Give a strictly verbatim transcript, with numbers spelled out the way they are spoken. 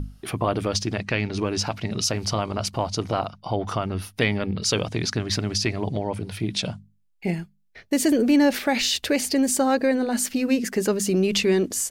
for biodiversity net gain as well is happening at the same time, and that's part of that whole kind of thing. And so I think it's going to be something we're seeing a lot more of in the future. Yeah. This hasn't been a fresh twist in the saga in the last few weeks, because obviously nutrients